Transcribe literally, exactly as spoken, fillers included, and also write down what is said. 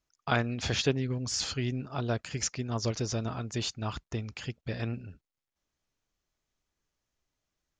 Ein Verständigungsfrieden aller Kriegsgegner sollte seiner Ansicht nach den Krieg beenden.